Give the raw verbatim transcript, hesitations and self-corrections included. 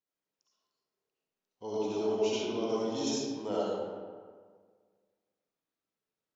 А у тебя вообще два там есть? На.